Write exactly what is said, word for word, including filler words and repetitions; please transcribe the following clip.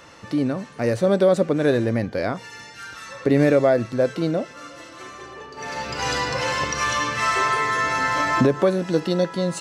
Platino. Allá, solamente vamos a poner el elemento, ¿ya? Primero va el platino. Después del platino, ¿quién